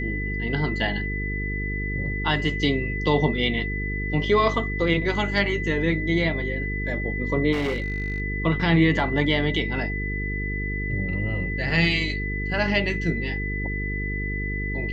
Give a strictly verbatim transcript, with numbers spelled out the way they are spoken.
อืมอันนี้น่าสนใจนะอ่าจริงๆตัวผมเองเนี่ยผมคิดว่าเขาตัวเองก็ค่อนข้างที่จะเจอเรื่องแย่ๆมาเยอะนะแต่ผมเป็นคนที่ค่อนข้างที่จะจำเรื่องแย่ไม่เก่งเท่าไหร่อืมแต่ให้ถ้าให้นึกถึงเนี่ย